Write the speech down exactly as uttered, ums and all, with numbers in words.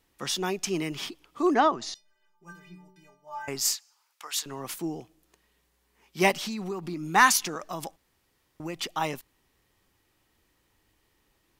Verse nineteen, and he, who knows whether he will be a wise person or a fool? Yet he will be master of which I have.